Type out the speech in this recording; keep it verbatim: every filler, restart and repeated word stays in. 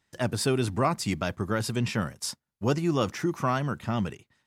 This episode is brought to you by Progressive Insurance. Whether you love true crime or comedy,